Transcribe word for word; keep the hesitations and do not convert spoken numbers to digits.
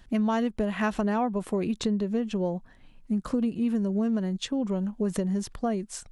It might have been half an hour before each individual, including even the women and children, was in his plates.